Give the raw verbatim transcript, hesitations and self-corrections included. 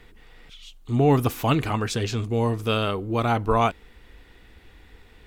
more of the fun conversations, more of the what I brought